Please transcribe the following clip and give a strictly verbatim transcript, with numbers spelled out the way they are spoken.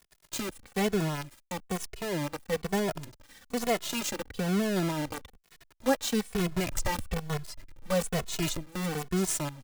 chief dreading of at this period of her development was that she should appear narrow-minded. What she feared next afterwards was that she should really be so.